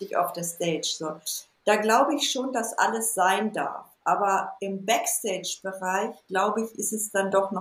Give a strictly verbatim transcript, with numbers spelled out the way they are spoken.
auf der Stage. So. Da glaube ich schon, dass alles sein darf. Aber im Backstage-Bereich, glaube ich, ist es dann doch noch